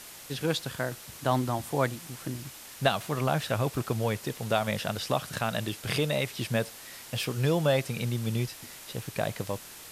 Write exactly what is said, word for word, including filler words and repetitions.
Het is rustiger dan, dan voor die oefening. Nou, voor de luisteraar hopelijk een mooie tip om daarmee eens aan de slag te gaan. En dus beginnen eventjes met een soort nulmeting in die minuut. Dus even kijken wat